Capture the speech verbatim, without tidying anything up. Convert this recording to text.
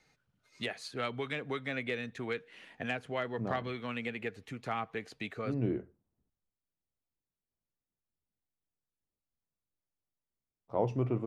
Yes, uh, we're gonna we're gonna get into it, and that's why we're no. probably going to get to get the two topics because. Nö. Rauschmittel